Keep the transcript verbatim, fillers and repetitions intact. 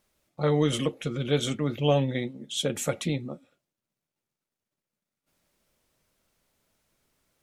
"I always look to the desert with longing," said Fatima.